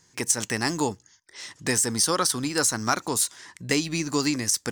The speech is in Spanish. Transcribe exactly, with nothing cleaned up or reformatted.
Quetzaltenango. Desde Emisoras Unidas San Marcos, David Godínez.